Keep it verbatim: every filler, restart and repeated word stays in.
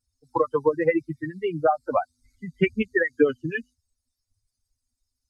Bu protokolde her ikisinin de imzası var. Siz teknik direktörsünüz.